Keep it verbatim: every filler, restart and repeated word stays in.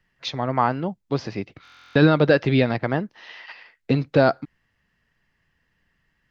مش معلومة عنه. بص يا سيدي، ده اللي انا بدأت بيه انا كمان. انت